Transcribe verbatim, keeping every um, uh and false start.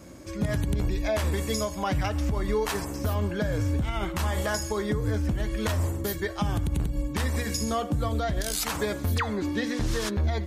Left me the air, beating of my heart for you is soundless. Uh, my life for you is reckless, baby. Uh, this is not longer healthy, babe. This is an